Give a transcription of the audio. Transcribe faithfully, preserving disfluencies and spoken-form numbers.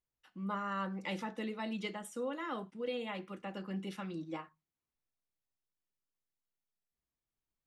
Ma mm, hai fatto le valigie da sola oppure hai portato con te famiglia?